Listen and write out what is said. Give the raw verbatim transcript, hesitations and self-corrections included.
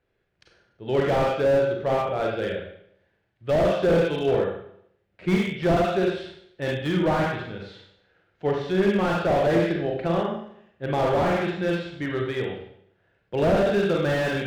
The Lord God says to the prophet Isaiah, "Thus says the Lord, keep justice and do righteousness, for soon my salvation will come, and my righteousness be revealed. Blessed is the man who